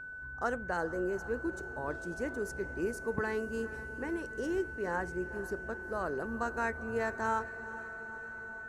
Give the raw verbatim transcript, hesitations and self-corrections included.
और अब डाल देंगे इसमें कुछ और चीज़ें जो उसके टेस्ट को बढ़ाएंगी। मैंने एक प्याज ली थी, उसे पतला और लंबा काट लिया था।